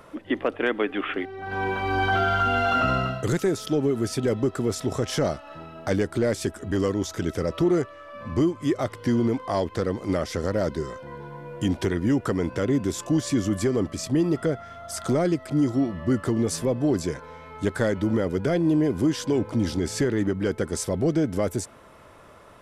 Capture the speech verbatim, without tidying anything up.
і патрэбай душы. Гэтыя словы Васіля Быкова слухача, але класік беларускай літаратуры быў і актыўным аўтарам нашага радыё. Інтэрв'ю, каментары, дыскусіі з удзелам пісьменніка склалі кнігу «Быкаў на свабодзе», якая двумя выданнямі выйшла ў кніжнай серыі «Бібліятэка свабоды» двадцать